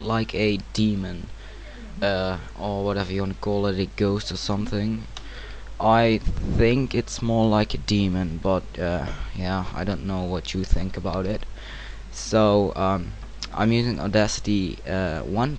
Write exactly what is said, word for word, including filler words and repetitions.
like a demon, uh, or whatever you want to call it, a ghost or something. I think it's more like a demon, but uh, yeah, I don't know what you think about it. So um, I'm using Audacity uh, one